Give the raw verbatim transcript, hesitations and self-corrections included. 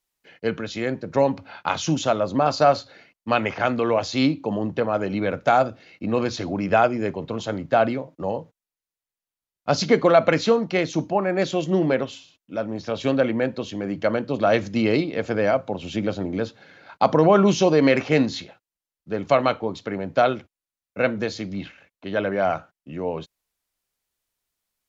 El presidente Trump asusa a las masas, manejándolo así como un tema de libertad y no de seguridad y de control sanitario, ¿no? Así que con la presión que suponen esos números, la Administración de Alimentos y Medicamentos, la F D A, F D A por sus siglas en inglés, aprobó el uso de emergencia del fármaco experimental Remdesivir, que ya le había yo